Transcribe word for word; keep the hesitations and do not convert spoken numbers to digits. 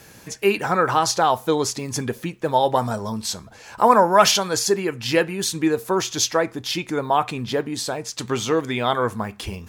It's eight hundred hostile Philistines and defeat them all by my lonesome. I want to rush on the city of Jebus and be the first to strike the cheek of the mocking Jebusites to preserve the honor of my king.